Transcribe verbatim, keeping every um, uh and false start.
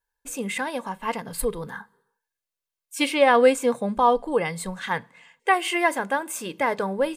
微信商业化发展的速度呢？其实呀，微信红包固然凶悍，但是要想当起带动微